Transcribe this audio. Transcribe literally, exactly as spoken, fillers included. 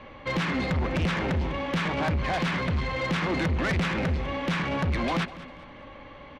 Things were evil, so fantastic, so degrading. You want